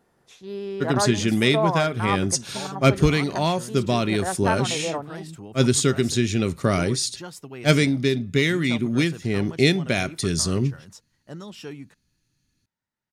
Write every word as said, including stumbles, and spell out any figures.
circumcision made without hands, by putting off the body of flesh, by the circumcision of Christ, having been buried with him in baptism,